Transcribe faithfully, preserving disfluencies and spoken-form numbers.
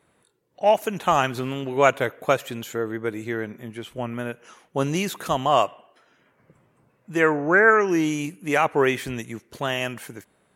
Oftentimes, and we'll go out to questions for everybody here in, in just one minute, when these come up, they're rarely the operation that you've planned for the